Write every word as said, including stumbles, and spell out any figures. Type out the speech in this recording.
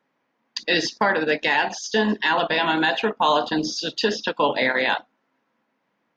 It is part of the Gadsden, Alabama Metropolitan Statistical Area.